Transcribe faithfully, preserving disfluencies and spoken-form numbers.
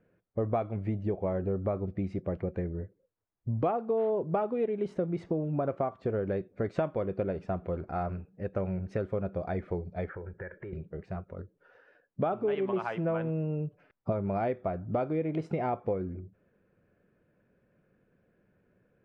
or bagong video card or bagong P C part, whatever, bago bago i-release ng mismong manufacturer, like for example, ito lang example, um itong cellphone na to, iPhone, iPhone thirteen for example. Bago ay, i-release ng oh, mga iPad, bago i-release ni Apple,